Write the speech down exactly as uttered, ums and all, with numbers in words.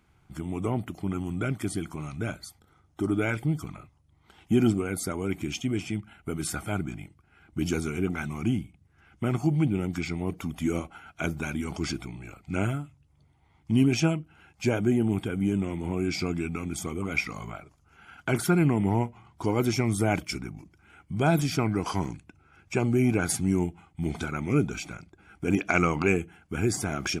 که مدام تو خونه موندن کسل کننده است. تو رو درک میکنم. یه روز باید سوار کشتی بشیم و به سفر بریم. به جزایر قناری. من خوب میدونم که شما توتیا از دریا خوشتون میاد. نه؟ نیمه شب جعبه محتوی نامه های شاگردان سابقش را آورد. اکثر نامه ها کاغذشان زرد شده بود. بعضیشان را خواند. جنبه‌ای رسمی و محترمانه داشتند. ولی علاقه و حس حق